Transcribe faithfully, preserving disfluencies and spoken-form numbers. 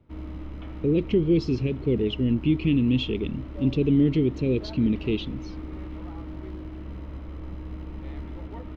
ElectroVoice's headquarters were in Buchanan, Michigan, until the merger with Telex Communications.